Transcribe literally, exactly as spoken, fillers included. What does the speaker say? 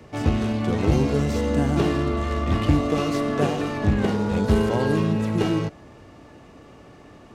to hold us down and keep us back and falling through.